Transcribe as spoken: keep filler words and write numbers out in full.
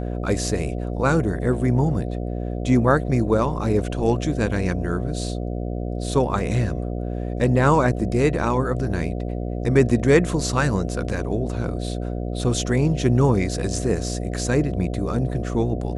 I say, louder every moment. Do you mark me well? I have told you that I am nervous. So I am. And now at the dead hour of the night, amid the dreadful silence of that old house, so strange a noise as this excited me to uncontrollable